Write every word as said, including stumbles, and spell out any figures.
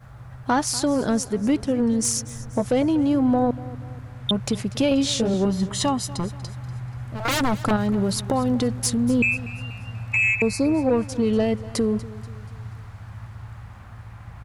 As soon as the bitterness of any new mortification was exhausted, another kind was pointed to me, was inwardly led to